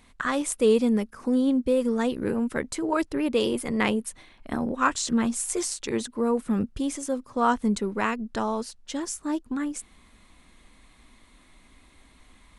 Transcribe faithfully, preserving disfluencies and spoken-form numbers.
I stayed in the clean, big light room for two or three days and nights and watched my sisters grow from pieces of cloth into rag dolls just like my